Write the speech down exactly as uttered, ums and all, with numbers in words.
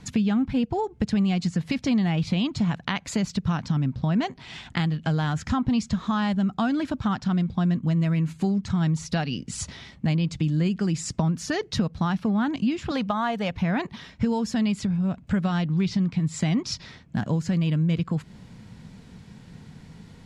It's for young people between the ages of fifteen and eighteen to have access to part-time employment, and it allows companies to hire them only for part-time employment when they're in full-time studies. They need to be legally sponsored to apply for one, usually by their parent, who also needs to provide written consent. They also need a medical